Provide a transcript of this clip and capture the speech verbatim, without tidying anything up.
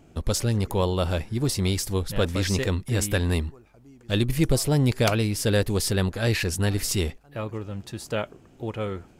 но посланнику Аллаха, его семейству, сподвижникам и остальным. О любви посланника, алейхиссаляту вассалям, к Айше знали все.